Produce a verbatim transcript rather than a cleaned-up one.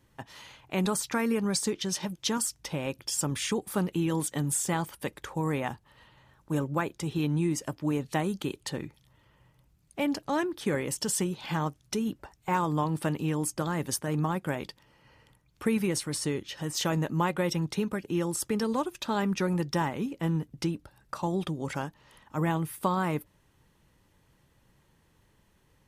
And Australian researchers have just tagged some shortfin eels in South Victoria. We'll wait to hear news of where they get to. And I'm curious to see how deep our longfin eels dive as they migrate. Previous research has shown that migrating temperate eels spend a lot of time during the day in deep, cold water, around five